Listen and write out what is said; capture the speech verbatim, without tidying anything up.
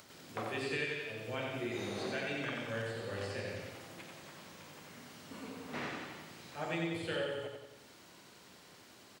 the visit of one of the study members of our Senate. Having served